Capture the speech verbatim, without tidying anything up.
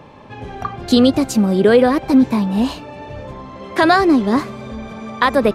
君たちもいろいろあったみたいね。構わないわ。後で